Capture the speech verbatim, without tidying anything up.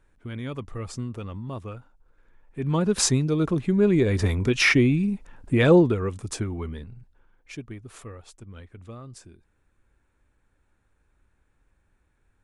To any other person than a mother, it might have seemed a little humiliating that she, the elder of the two women, should be the first to make advances.